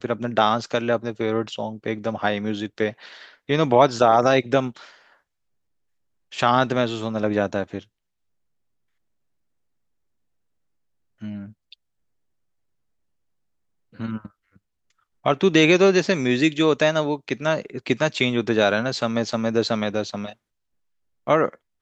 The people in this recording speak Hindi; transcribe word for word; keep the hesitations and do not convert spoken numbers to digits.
फिर अपने डांस कर ले अपने फेवरेट सॉन्ग पे एकदम हाई म्यूजिक पे, यू नो बहुत ज्यादा एकदम शांत महसूस होने लग जाता है फिर। हम्म। हम्म। और तू देखे तो जैसे म्यूजिक जो होता है ना वो कितना कितना चेंज होते जा रहा है ना, समय समय दर समय दर समय। और